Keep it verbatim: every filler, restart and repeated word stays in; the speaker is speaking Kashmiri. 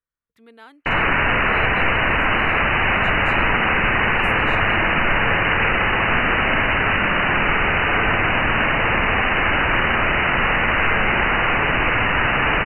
اطمینان چھ